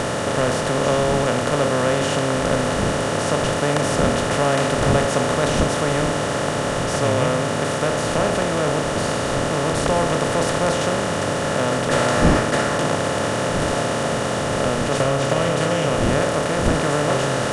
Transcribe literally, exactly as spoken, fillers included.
Press two O and collaboration and such things, and trying to collect some questions for you. So um, if that's fine for you, I would, I would start with the first question. And uh, um, just sounds fine to me. Yeah, okay, thank you very much.